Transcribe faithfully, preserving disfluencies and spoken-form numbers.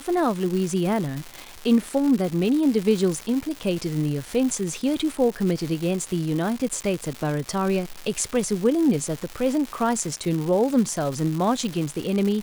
Governor of Louisiana informed that many individuals implicated in the offences heretofore committed against the United States at Barataria express a willingness at the present crisis to enroll themselves and march against the enemy